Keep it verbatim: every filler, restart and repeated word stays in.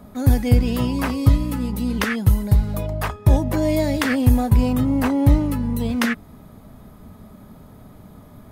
ආදරේ ගිලිහුණා ඔබ යයි මගෙන්